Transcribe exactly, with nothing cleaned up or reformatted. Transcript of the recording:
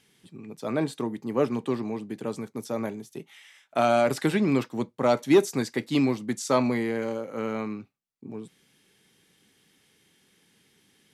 национальность трогать, неважно, но тоже может быть разных национальностей. А расскажи немножко вот про ответственность, какие, может быть, самые... Э, может...